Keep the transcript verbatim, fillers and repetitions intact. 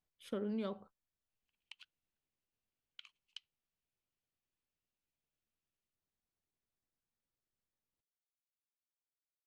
Sorun yok.